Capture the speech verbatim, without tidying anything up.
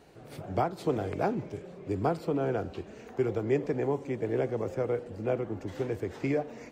Marzo en adelante, de marzo en adelante. Pero también tenemos que tener la capacidad de una reconstrucción efectiva